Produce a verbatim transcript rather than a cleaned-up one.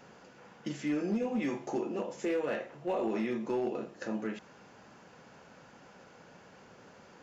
If you knew you could not fail at, what would you go accomplish?